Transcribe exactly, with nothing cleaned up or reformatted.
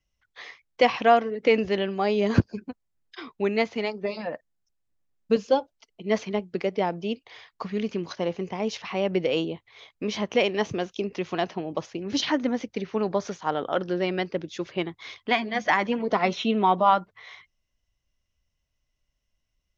تحرَر، تنزل المَيّة والناس هناك زي بالضبط، الناس هناك بجد عاملين community مختلف، أنت عايش في حياة بدائية، مش هتلاقي الناس ماسكين تليفوناتهم وباصين، ما فيش حد ماسك تليفونه وباصص على الأرض زي ما أنت بتشوف هنا، لأ الناس قاعدين متعايشين مع بعض.